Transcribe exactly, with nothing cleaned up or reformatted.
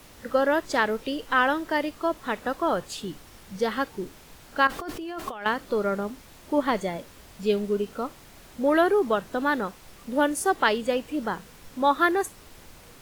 ବର୍ଗର ଚାରୋଟି ଆଳଙ୍କାରିକ ଫାଟକ ଅଛି, ଯାହାକୁ କାକତୀୟ କଳା ତୋରଣମ୍ କୁହାଯାଏ, ଯେଉଁଗୁଡ଼ିକ ମୂଳରୁ ବର୍ତ୍ତମାନ ଧ୍ୱଂସ ପାଇଯାଇଥିବା ମହାନ